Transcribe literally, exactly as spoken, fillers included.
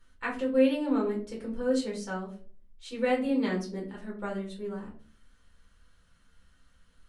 After waiting a moment to compose herself, she read the announcement of her brother's relapse.